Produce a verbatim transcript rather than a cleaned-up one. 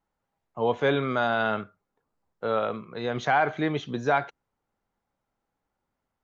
هو فيلم آه، آه، يعني مش عارف ليه مش بيتذاع